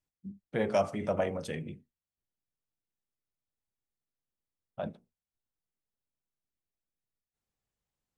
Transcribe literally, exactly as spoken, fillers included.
पे काफी तबाही मचेगी। हाँ जी।